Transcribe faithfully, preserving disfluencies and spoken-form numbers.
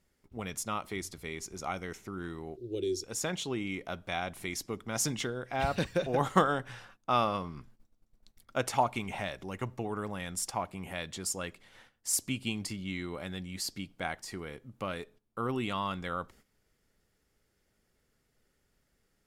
when it's not face-to-face is either through what is essentially a bad Facebook Messenger app or um, a talking head, like a Borderlands talking head, just like speaking to you and then you speak back to it. But early on, there are